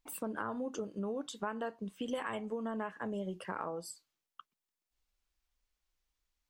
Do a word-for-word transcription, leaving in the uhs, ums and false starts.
Von Armut und Not wanderten viele Einwohner nach Amerika aus.